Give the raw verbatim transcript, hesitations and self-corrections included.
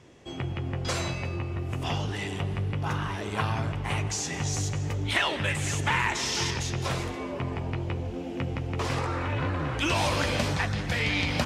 Fallen by our axis. Helmet smashed. Glory and fame